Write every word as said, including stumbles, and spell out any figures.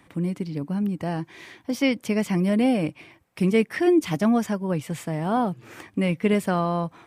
보내드리려고 합니다. 사실 제가 작년에 굉장히 큰 자전거 사고가 있었어요. 네, 그래서